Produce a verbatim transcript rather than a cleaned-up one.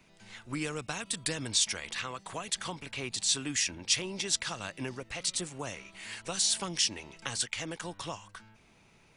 We are about to demonstrate how a quite complicated solution changes color in a repetitive way, thus functioning as a chemical clock.